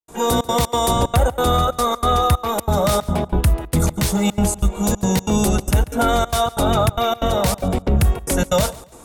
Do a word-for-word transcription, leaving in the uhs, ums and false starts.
میخوایم سکوتتم صدا